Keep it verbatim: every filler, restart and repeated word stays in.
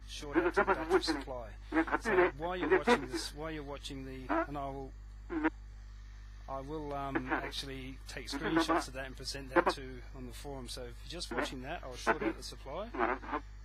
short of supply. So while you're watching this, while you're watching the, and I will, I will um, actually take screenshots of that and present that to on the forum. So if you're just watching that, I'll short out the supply.